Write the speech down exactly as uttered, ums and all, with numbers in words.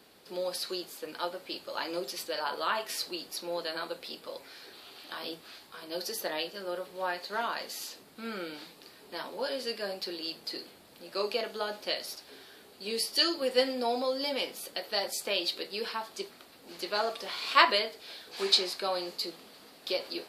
more sweets than other people. I noticed that I like sweets more than other people. I, I noticed that I eat a lot of white rice. Hmm. Now, what is it going to lead to? You go get a blood test. You're still within normal limits at that stage, but you have de developed a habit which is going to get you